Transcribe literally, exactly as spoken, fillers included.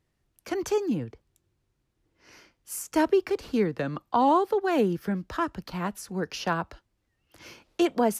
Continued. Stubby could hear them all the way from Papa Cat's workshop. It was